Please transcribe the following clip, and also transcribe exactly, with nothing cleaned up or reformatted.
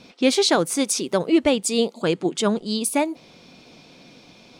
也是首次启动预备金回补中医三